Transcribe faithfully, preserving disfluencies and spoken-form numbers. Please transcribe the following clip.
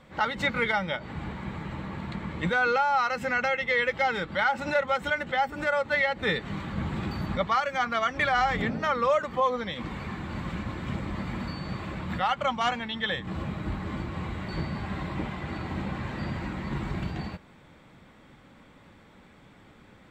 தவிச்சிட்டு இருக்காங்க. இதெல்லாம் அரசு நடவடிக்கை எடுக்காது. பேசஞ்சர் பஸ்ல நீ பேசஞ்சர் ஒருத்த ஏத்து. இங்க பாருங்க அந்த வண்டியில என்ன லோடு போகுது, நீ காட்டுறோம் பாருங்க நீங்களே.